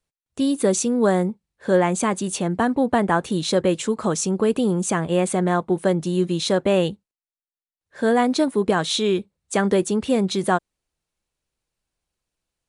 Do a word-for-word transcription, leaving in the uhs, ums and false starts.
第一则新闻：荷兰夏季前颁布半导体设备出口新规定，影响 A S M L 部分 D U V 设备。荷兰政府表示，将对晶片制造